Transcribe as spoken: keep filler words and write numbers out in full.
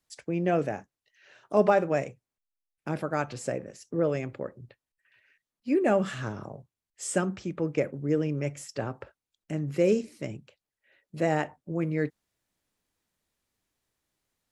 We know that. Oh, by the way, I forgot to say this, really important. You know how some people get really mixed up and they think that when you're